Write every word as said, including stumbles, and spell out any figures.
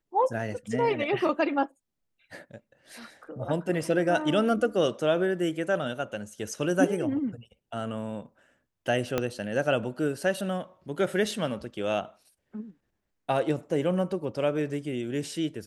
辛いですね。辛いのよくわかります。もう本当にそれがいろんなとこトラベルで行けたのは良かったんですけど、それだけが本当に、うん、あの代償でしたね。だから僕最初の僕がフレッシュマンの時は、うん、あ、やったいろんなとこトラベルできる嬉しいって